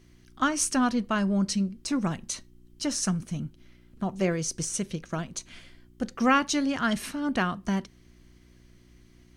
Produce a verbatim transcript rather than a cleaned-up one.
I started by wanting to write, just something, not very specific, right? But gradually I found out that